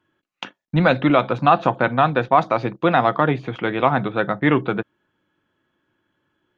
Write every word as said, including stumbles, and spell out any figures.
Nimelt üllatas Nacho Fernandez vastaseid põneva karistuslöögi lahendusega, virutades